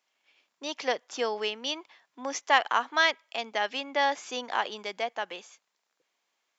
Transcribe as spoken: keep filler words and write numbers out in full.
Nicolette Teo Wei Min, Mustaq Ahmad, and Davinder Singh are in the database.